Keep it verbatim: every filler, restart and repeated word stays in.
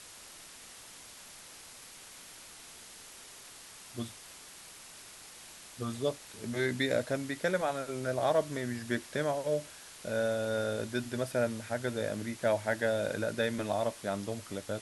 بز- بالظبط. بي بي- كان بيتكلم عن ان العرب م- مش بيجتمعوا آه، ضد مثلا حاجة زي امريكا او حاجة، لا دايما العرب في عندهم خلافات